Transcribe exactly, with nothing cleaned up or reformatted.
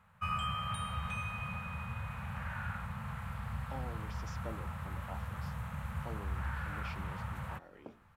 All were suspended from office following the Commissioner's inquiry.